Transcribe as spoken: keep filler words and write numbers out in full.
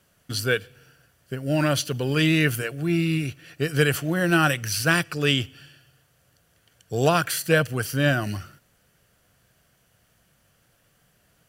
that, that want us to believe that we, that if we're not exactly lockstep with them,